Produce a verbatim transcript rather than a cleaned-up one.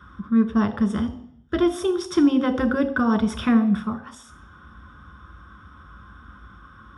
replied Cosette, but it seems to me that the good God is caring for us.